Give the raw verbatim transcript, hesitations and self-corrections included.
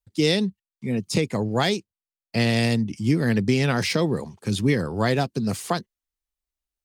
in, you're going to take a right, and you're going to be in our showroom because we are right up in the front.